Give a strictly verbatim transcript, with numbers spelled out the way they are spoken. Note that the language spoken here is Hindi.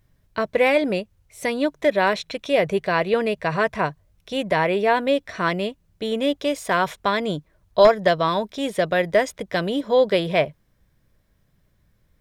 अप्रैल में, संयुक्त राष्ट्र के अधिकारियों ने कहा था, कि दारेया में खाने, पीने के साफ़ पानी, और दवाओं की ज़बरदस्त कमी हो गई है.